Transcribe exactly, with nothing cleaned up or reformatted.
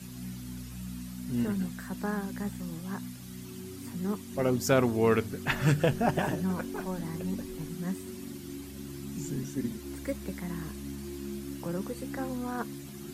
今日のカバー画像はその para usar Word のコーラーになります。作ってからご、ろくじかんは